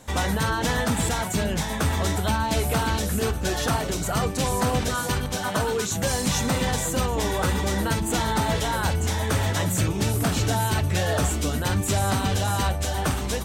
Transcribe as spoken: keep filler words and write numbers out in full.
Bananensattel und Dreigang-Knüppelschaltungsautomat. Oh, ich wünsch mir so ein Bonanza-Rad, ein super starkes Bonanza-Rad.